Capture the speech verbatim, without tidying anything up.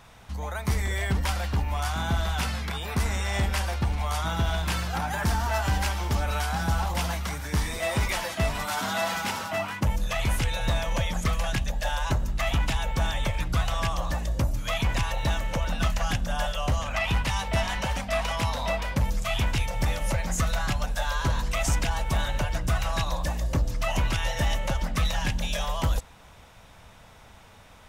குரங்கு பறக்குமா மீனே நடக்குமா அடடா ரகுவரா உனக்கு இது கிடைக்குமா லைஃப்ல வைஃப் வந்துட்டா ரைட்டா தான் இருக்கணும் வெயிட்டான பொண்ணு பார்த்தாலும் ரைட்டா தான் நடக்கணும் வீட்டுக்கு ஃப்ரெண்ட்ஸ் எல்லாம் வந்தா கெஸ்டா தான் நடத்தணும் மேல தப்பிலாட்டியும்